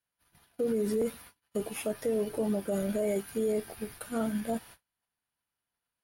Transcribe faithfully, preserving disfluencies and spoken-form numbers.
nkomeze bagufate ubwo muganga yagiye gukanda